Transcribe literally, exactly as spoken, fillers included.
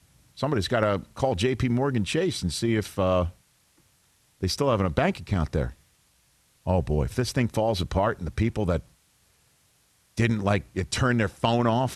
Somebody's got to call J P Morgan Chase and see if uh, they still have a bank account there. Oh, boy, if this thing falls apart and the people that didn't, like, it turn their phone off